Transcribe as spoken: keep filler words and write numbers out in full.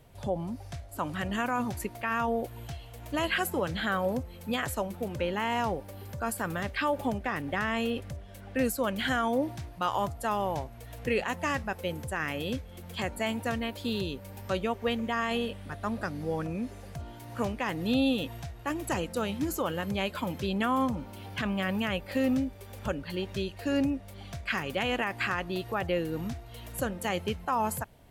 ผมสองพันห้าร้อยหกสิบเก้าและถ้าสวนเฮาหญ้าทรงผมไปแล้วก็สามารถเข้าโครงการได้หรือสวนเฮาบ่ออกจอหรืออากาศบ่เป็นใจแค่แจ้งเจ้าหน้าที่ก็ยกเว้นได้บ่ต้องกังวลโครงการนี้ตั้งใจจ่อยให้สวนลำไยของปีน้องทำงานง่ายขึ้นผลผลิตดีขึ้นขายได้ราคาดีกว่าเดิมสนใจติดต่อ